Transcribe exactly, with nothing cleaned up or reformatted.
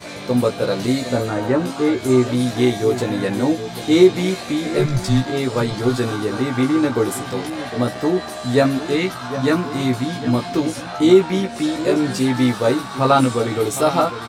ತೊಂಬತ್ತರಲ್ಲಿ ತನ್ನ M A A V A ಯೋಜನೆಯನ್ನು A B P M G A Y ಯೋಜನೆಯಲ್ಲಿ ವಿಲೀನಗೊಳಿಸಿತು ಮತ್ತು M A, M A V ಮತ್ತು A B P M J B Y ಫಲಾನುಭವಿಗಳು ಸಹ